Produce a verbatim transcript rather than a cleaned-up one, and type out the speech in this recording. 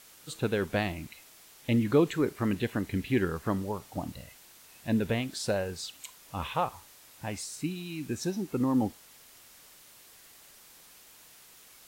to their bank, and you go to it from a different computer or from work one day, and the bank says, aha, I see this isn't the normal